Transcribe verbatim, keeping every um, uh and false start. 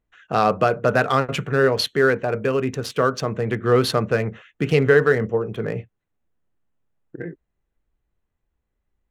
Uh, but but that entrepreneurial spirit, that ability to start something, to grow something, became very, very important to me. Great.